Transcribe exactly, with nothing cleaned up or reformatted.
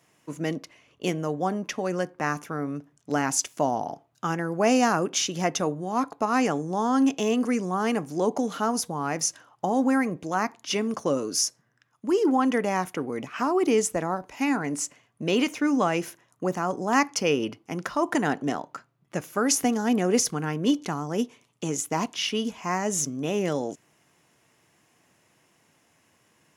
movement in the one-toilet bathroom last fall. On her way out, she had to walk by a long, angry line of local housewives, all wearing black gym clothes. We wondered afterward how it is that our parents made it through life without Lactaid and coconut milk. The first thing I notice when I meet Dolly is that she has nails.